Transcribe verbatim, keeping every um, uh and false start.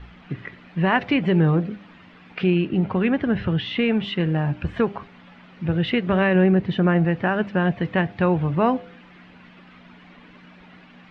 ואהבתי את זה מאוד, כי אם קוראים את המפרשים של הפסוק, בראשית ברא אלוהים את השמיים ואת הארץ, והארץ הייתה תוהו ובוהו,